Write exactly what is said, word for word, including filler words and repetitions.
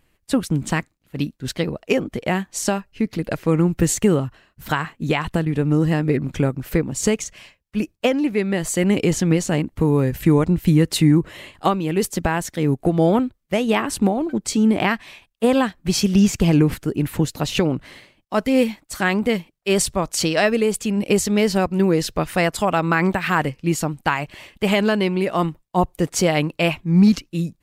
Tusind tak, fordi du skriver ind. Det er så hyggeligt at få nogle beskeder fra jer, der lytter med her mellem klokken fem og seks. Bliv endelig ved med at sende sms'er ind på fjorten fireogtyve, om I har lyst til bare at skrive godmorgen, hvad jeres morgenrutine er, eller hvis I lige skal have luftet en frustration. Og det trængte Esper til. Og jeg vil læse din sms op nu, Esper, for jeg tror, der er mange, der har det ligesom dig. Det handler nemlig om opdatering af MitI.